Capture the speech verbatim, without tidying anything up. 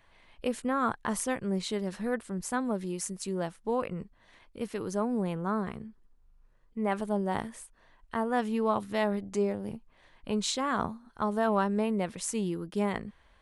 If not, I certainly should have heard from some of you since you left Boynton, if it was only a line. Nevertheless, I love you all very dearly, and shall, although I may never see you again.